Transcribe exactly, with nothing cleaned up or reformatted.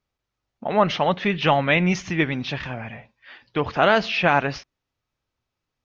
مامان شما توی جامعه نیستی ببینی چه خبره. دختره از شهرستان